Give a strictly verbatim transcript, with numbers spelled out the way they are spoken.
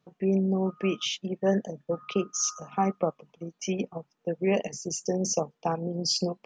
being no breach even advocates a high probability of the real existence of Damin Snoop